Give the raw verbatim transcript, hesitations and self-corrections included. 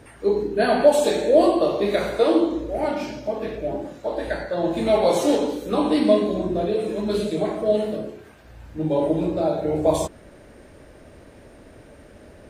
Eu, né, eu posso ter conta, ter cartão? Pode, pode ter conta, pode ter cartão. Aqui em Nova Iguaçu não tem banco comunitário, mas eu tenho uma conta no banco comunitário que eu faço.